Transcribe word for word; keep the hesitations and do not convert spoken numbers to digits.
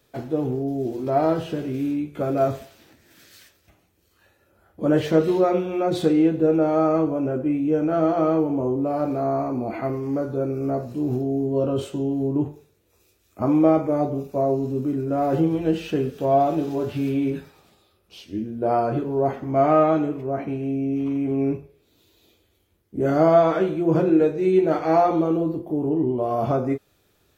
وحده لا شريك له ونشهد أن سيدنا ونبينا ومولانا محمدا عبده ورسوله أما بعد فأعوذ بالله من الشيطان الرجيم بسم الله الرحمن الرحيم يا أيها الذين آمنوا اذكروا الله ذكرا